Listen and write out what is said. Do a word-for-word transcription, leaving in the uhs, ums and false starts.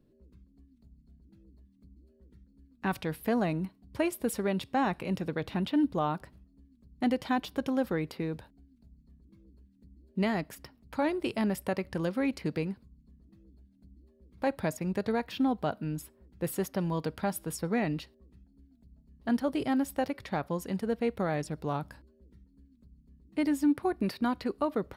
After filling, place the syringe back into the retention block and attach the delivery tube. Next, prime the anesthetic delivery tubing by pressing the directional buttons. The system will depress the syringe until the anesthetic travels into the vaporizer block. It is important not to overprime